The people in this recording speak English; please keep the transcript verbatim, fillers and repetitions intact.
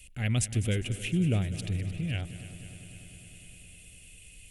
I must devote a few lines to him here.